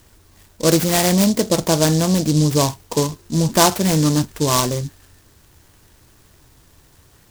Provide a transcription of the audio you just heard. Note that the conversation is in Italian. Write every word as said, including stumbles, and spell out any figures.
Originariamente portava il nome di Musocco, mutato nel nome attuale.